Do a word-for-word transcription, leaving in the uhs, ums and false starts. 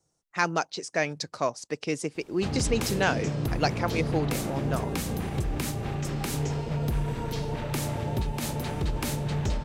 how much it's going to cost, because if it, we just need to know, like, can we afford it or not?